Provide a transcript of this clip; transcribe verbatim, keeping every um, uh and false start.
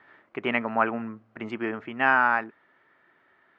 que tiene como algún principio y un final.